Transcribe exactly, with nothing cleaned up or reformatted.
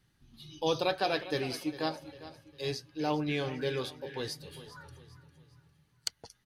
Otra característica es la unión de los opuestos.